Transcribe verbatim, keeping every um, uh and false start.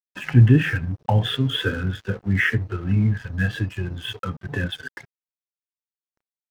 This tradition also says that we should believe the messages of the desert.